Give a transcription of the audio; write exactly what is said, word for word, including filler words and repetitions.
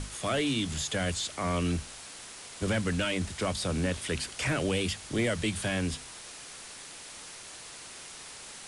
five starts on November ninth. It drops on Netflix. Can't wait. We are big fans.